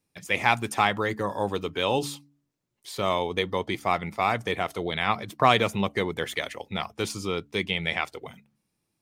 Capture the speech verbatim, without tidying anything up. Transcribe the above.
as they have the tiebreaker over the Bills. So they'd both be five and five. They'd have to win out. It probably doesn't look good with their schedule. No, this is a the game they have to win.